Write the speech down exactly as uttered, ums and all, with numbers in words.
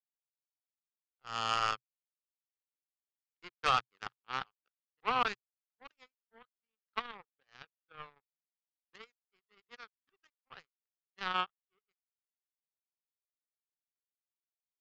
Uh, keep talking. Uh, well, it's twenty-eight fourteen Carlsbad, so they, they did a two big plays. Now,